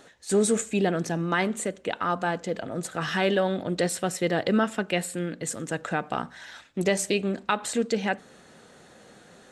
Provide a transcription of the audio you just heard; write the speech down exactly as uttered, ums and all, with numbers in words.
so, so viel an unserem Mindset gearbeitet, an unserer Heilung. Und das, was wir da immer vergessen, ist unser Körper. Und deswegen absolute Herz